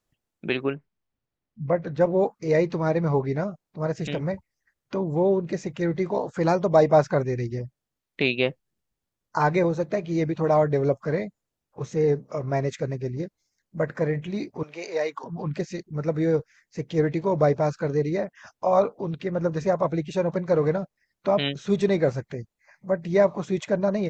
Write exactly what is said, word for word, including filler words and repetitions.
बिल्कुल। बट जब वो एआई तुम्हारे में होगी ना, तुम्हारे हम्म। सिस्टम में, तो वो उनके सिक्योरिटी को फिलहाल तो बाईपास कर दे रही है। ठीक है। आगे हो सकता है कि ये भी थोड़ा और डेवलप करें उसे मैनेज करने के लिए। बट करेंटली उनके एआई को, उनके से, मतलब ये सिक्योरिटी को बाईपास कर दे रही है। और उनके मतलब जैसे आप एप्लीकेशन ओपन करोगे ना, तो आप हम्म। स्विच नहीं कर सकते। बट ये आपको स्विच करना नहीं है,